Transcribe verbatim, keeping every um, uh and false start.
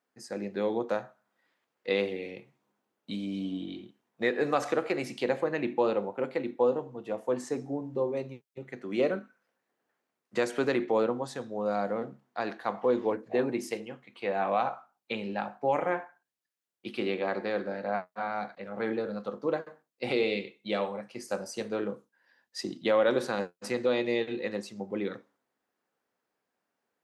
saliendo de Bogotá. Eh, y es más, creo que ni siquiera fue en el hipódromo. Creo que el hipódromo ya fue el segundo venue que tuvieron. Ya después del hipódromo se mudaron al campo de golf de Briseño, que quedaba en La Porra, y que llegar de verdad era, era horrible, era una tortura. Eh, y ahora que están haciéndolo, sí, y ahora lo están haciendo en el, en el Simón Bolívar.